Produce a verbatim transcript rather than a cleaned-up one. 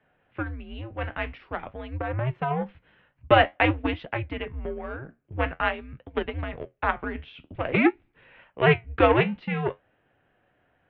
for me when I'm traveling by myself, but I wish I did it more when I'm living my average life. Like, going to